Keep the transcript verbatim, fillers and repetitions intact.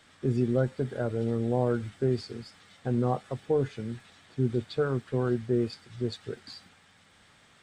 is elected at an enlarged basis and not apportioned through the territory-based districts.